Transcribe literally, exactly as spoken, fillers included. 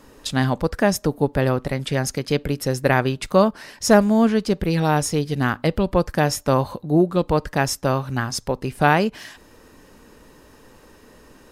Dnešného podcastu Kúpeľov Trenčianske Teplice Zdravíčko sa môžete prihlásiť na Apple podcastoch, Google podcastoch, na Spotify